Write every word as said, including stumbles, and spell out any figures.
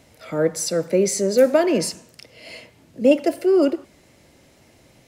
hearts or faces or bunnies. Make the food